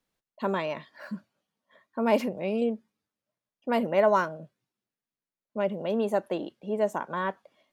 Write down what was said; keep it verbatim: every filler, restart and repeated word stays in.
ทำไมอะ ทำไมถึงไม่ ทำไมถึงไม่ระวัง ทำไมถึงไม่มีสติที่จะสามารถ